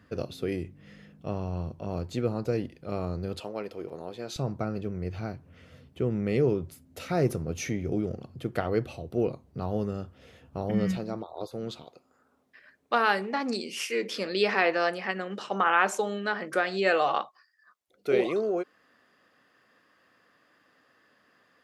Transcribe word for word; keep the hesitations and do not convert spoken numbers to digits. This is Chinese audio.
是的，所以，啊、呃、啊、基本上在呃那个场馆里头游，然后现在上班了就没太就没有太怎么去游泳了，就改为跑步了。然后呢，然后呢参加嗯，马拉松啥的。哇，那你是挺厉害的，你还能跑马拉松，那很专业了。对，因为我